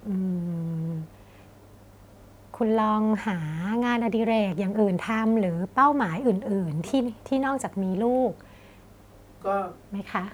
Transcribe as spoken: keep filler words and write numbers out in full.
คุณลองหางานอดิเรกอย่างอื่นทำหรือเป้าหมายอื่นๆที่ที่นอกจากมีลูกก็ไหมคะ